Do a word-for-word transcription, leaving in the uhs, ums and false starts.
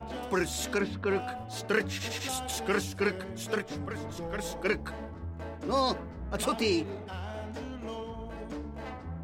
Прыскрык, стрыч, скрыскрык, стрыч, прыскрык. Ну, а что ты?